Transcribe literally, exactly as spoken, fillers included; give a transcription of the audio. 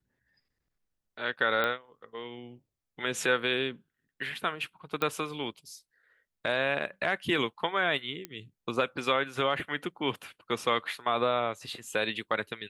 É, cara, eu comecei a ver justamente por conta dessas lutas. É, é aquilo, como é anime, os episódios eu acho muito curto, porque eu sou acostumado a assistir série de quarenta